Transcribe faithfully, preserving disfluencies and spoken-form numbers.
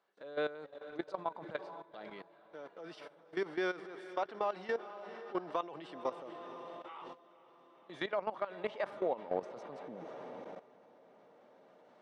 Äh, willst du auch mal komplett reingehen? Ja, also ich, wir, wir warte mal hier und waren noch nicht im Wasser. Ihr seht auch noch nicht erfroren aus, das ist ganz gut.